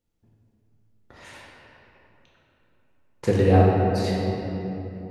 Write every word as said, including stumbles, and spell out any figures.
चलिए आप पूछिए।